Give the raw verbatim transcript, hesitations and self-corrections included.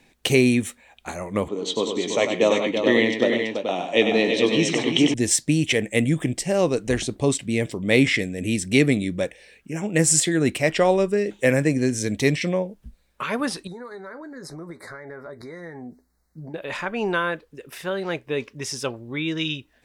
cave. I don't know if it's supposed to be a psychedelic experience, but uh, and then so he's going to give this speech, and, and you can tell that there's supposed to be information that he's giving you, but you don't necessarily catch all of it, and I think this is intentional. I was, you know, and I went to this movie kind of, again, having not, feeling like the, this is a really